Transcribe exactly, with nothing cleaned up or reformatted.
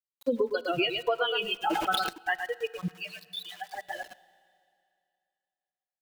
convocatòries poden limitar els percentatges i quanties associades a cada